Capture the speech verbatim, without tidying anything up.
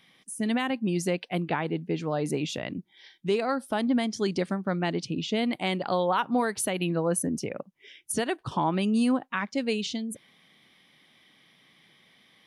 cinematic music, and guided visualization. They are fundamentally different from meditation and a lot more exciting to listen to. Instead of calming you, activations